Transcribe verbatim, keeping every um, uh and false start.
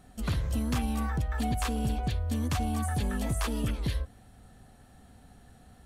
New year, new tea, new jeans, do you see?